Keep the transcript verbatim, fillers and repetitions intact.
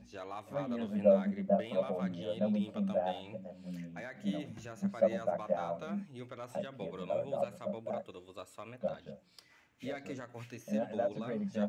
já lavada no vinagre, bem lavadinha e limpa também. Aí aqui já separei as batatas e um pedaço de abóbora. Eu não vou usar essa abóbora toda, eu vou usar só a metade. E aqui já cortei cebola, já